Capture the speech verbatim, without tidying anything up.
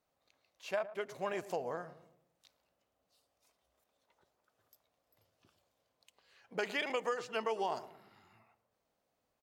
chapter twenty-four, beginning with verse number one.